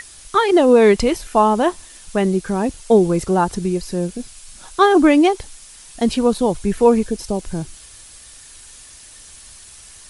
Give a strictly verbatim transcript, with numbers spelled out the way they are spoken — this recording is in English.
"I know where it is, father," Wendy cried, always glad to be of service. "I'll bring it," and she was off before he could stop her.